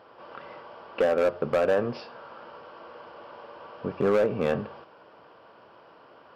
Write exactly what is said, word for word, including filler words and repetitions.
Gather up the butt ends with your right hand.